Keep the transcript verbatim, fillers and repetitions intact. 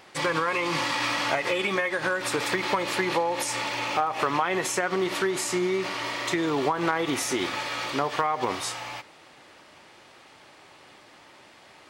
It's been running at eighty megahertz with three point three volts uh, from minus seventy-three C to one ninety C. No problems.